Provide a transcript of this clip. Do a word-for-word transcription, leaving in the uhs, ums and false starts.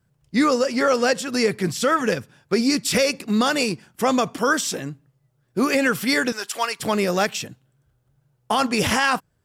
You, you're allegedly a conservative, but you take money from a person who interfered in the twenty twenty election on behalf